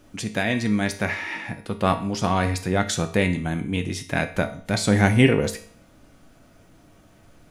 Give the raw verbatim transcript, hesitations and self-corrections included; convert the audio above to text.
sitä ensimmäistä tota, musa-aiheesta jaksoa tein, niin mä mietin sitä, että tässä on ihan hirveästi